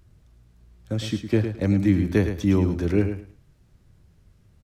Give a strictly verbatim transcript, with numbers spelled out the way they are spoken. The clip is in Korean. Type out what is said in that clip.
그냥 쉽게 엠디 의대, 디오 의대를